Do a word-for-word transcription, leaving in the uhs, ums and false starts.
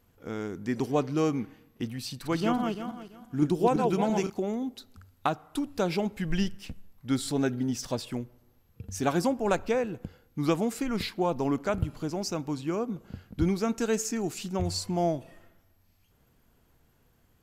euh, des droits de l'homme et du citoyen, le droit de demander compte à tout agent public de son administration. C'est la raison pour laquelle nous avons fait le choix, dans le cadre du présent symposium, de nous intéresser au financement